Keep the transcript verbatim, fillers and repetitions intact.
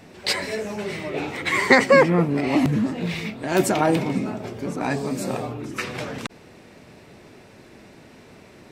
That's iPhone, because iPhone sucks.